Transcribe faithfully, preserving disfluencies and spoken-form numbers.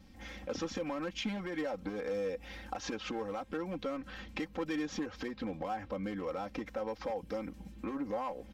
Essa semana tinha vereador, é, assessor lá perguntando o que, que poderia ser feito no bairro para melhorar, o que estava faltando. Lourival,